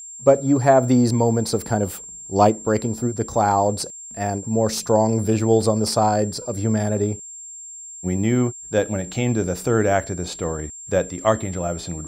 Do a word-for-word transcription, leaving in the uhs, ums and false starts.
But you have these moments of kind of light breaking through the clouds and more strong visuals on the sides of humanity. We knew that when it came to the third act of this story, that the Archangel Avacyn would